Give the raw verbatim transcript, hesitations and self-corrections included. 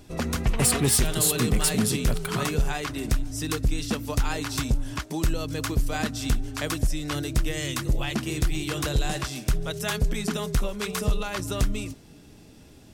Exclusive to sweet mix music dot com. Where you hiding? See location for I G. Pull up, make with five G. Everything on the gang. Y K V on the Laji. My timepiece don't commit, all eyes on me.